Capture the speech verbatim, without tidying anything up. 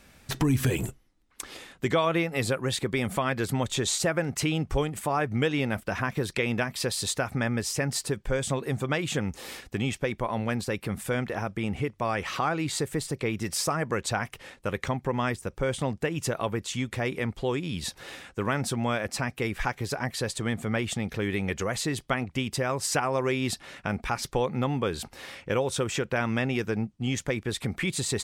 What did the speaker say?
Briefing. The Guardian is at risk of being fined as much as seventeen point five million after hackers gained access to staff members' sensitive personal information. The newspaper on Wednesday confirmed it had been hit by a highly sophisticated cyber attack that had compromised the personal data of its U K employees. The ransomware attack gave hackers access to information including addresses, bank details, salaries and passport numbers. It also shut down many of the newspaper's computer systems